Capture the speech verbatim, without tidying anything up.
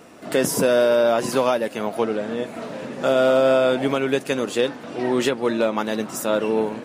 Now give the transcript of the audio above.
كاس عزيز وغالي كما نقولوا لهنا. اليوم الولاد كانوا رجال وجابوا معنا الانتصار.